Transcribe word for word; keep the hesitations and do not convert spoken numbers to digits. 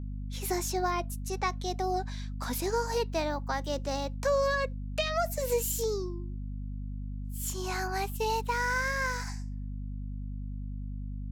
日差しは父だけど、風が吹いてるおかげでとっても涼しい。幸せだ。